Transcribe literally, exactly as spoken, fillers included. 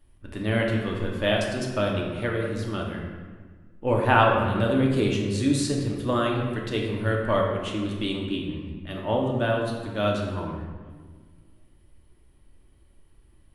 with the narrative of Hephaestus finding Hera his mother, or how on another occasion Zeus sent him flying for taking her part when she was being beaten, and all the battles of the gods in Homer.